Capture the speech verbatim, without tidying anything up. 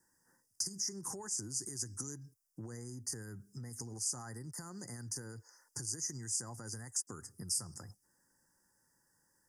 Teaching courses is a good way to make a little side income and to position yourself as an expert in something.